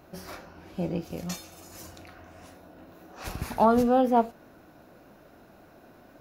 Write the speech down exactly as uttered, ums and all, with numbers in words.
ये देखिएगा। और व्यूअर्स आप